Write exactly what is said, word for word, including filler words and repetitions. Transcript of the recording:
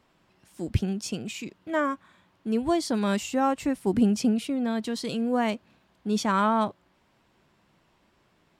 抚平情绪。那你为什么需要去抚平情绪呢？就是因为你想要